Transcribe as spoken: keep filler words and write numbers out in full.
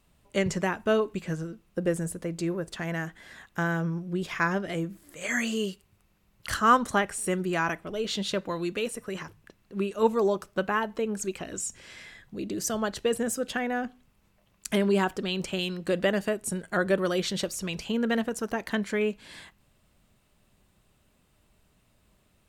into that boat because of the business that they do with China. Um, we have a very complex symbiotic relationship where we basically have, we overlook the bad things because we do so much business with China, and we have to maintain good benefits and or good relationships to maintain the benefits with that country.